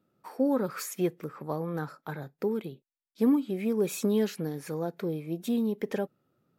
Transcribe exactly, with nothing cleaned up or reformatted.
В хорах, в светлых волнах ораторий ему явилось нежное золотое видение Петропавловска,